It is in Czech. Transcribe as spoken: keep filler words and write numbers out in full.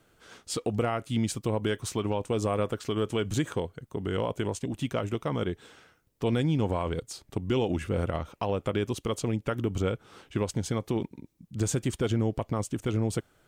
se obrátí místo toho, aby jako sledoval tvoje záda, tak sleduje tvoje břicho, jakoby, jo, a ty vlastně utíkáš do kamery. To není nová věc, to bylo už ve hrách, ale tady je to zpracovaný tak dobře, že vlastně si na tu deseti vteřinou, patnácti vteřinou se